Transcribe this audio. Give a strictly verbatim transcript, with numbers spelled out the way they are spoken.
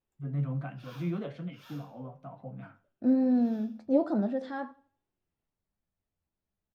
的那种感觉，就有点审美疲劳了。到后面，嗯，有可能是他